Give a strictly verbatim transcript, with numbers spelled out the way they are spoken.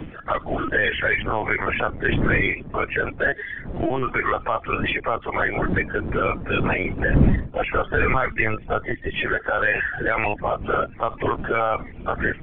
acum șaizeci și nouă virgulă șaptezeci și trei la sută, unu virgulă patruzeci și patru mai mult decât înainte. Aș vrea să remarc din statisticile care le-am în față faptul că acest